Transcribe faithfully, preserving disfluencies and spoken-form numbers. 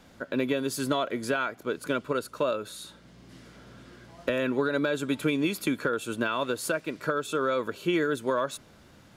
And again, this is not exact, but it's going to put us close. And we're going to measure between these two cursors now. The second cursor over here is where our